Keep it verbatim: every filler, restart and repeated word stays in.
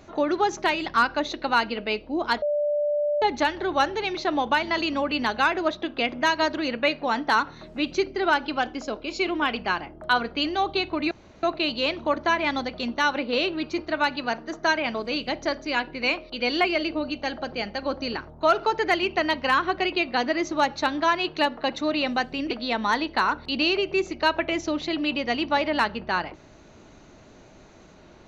ಕೊಡುವ ಸ್ಟೈಲ್ ಆಕರ್ಷಕವಾಗಿರಬೇಕು. ಜನರು ಒಂದು ನಿಮಿಷ ಮೊಬೈಲ್ ನಲ್ಲಿ ನೋಡಿ ನಗಾಡುವಷ್ಟು ಕೆಟ್ಟದಾಗಾದ್ರೂ ಇರಬೇಕು ಅಂತ ವಿಚಿತ್ರವಾಗಿ ವರ್ತಿಸೋಕೆ ಶುರು ಮಾಡಿದ್ದಾರೆ. ಅವರು ತಿನ್ನೋಕೆ ಕುಡಿಯೋಕೆ ಏನ್ ಕೊಡ್ತಾರೆ ಅನ್ನೋದಕ್ಕಿಂತ ಅವರು ಹೇಗ್ ವಿಚಿತ್ರವಾಗಿ ವರ್ತಿಸ್ತಾರೆ ಅನ್ನೋದೇ ಈಗ ಚರ್ಚೆ ಆಗ್ತಿದೆ. ಇದೆಲ್ಲ ಎಲ್ಲಿಗೆ ಹೋಗಿ ತಲುಪತ್ತೆ ಅಂತ ಗೊತ್ತಿಲ್ಲ. ಕೋಲ್ಕತ್ತಾದಲ್ಲಿ ತನ್ನ ಗ್ರಾಹಕರಿಗೆ ಗದರಿಸುವ ಚಂಗಾನಿ ಕ್ಲಬ್ ಕಚೋರಿ ಎಂಬ ತಿಂಡಿಯ ಮಾಲೀಕ ಇದೇ ರೀತಿ ಸಿಕ್ಕಾಪಟ್ಟೆ ಸೋಷಿಯಲ್ ಮೀಡಿಯಾದಲ್ಲಿ ವೈರಲ್ ಆಗಿದ್ದಾರೆ.